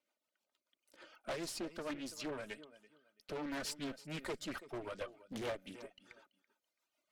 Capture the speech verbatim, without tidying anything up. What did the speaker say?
А если этого не сделали, то у нас нет никаких поводов для обиды.